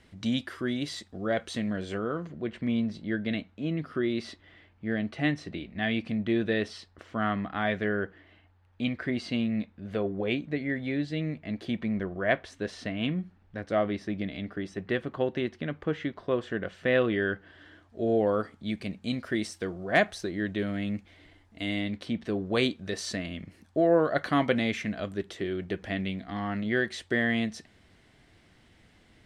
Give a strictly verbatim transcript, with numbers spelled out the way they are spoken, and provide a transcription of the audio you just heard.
decrease reps in reserve, which means you're going to increase your intensity. Now you can do this from either increasing the weight that you're using and keeping the reps the same. That's obviously going to increase the difficulty. It's going to push you closer to failure. Or you can increase the reps that you're doing and keep the weight the same. Or a combination of the two, depending on your experience.